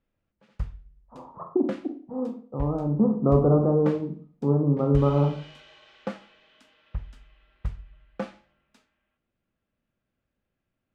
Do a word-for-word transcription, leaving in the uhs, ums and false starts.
Oh, no creo que haya un, un animal más.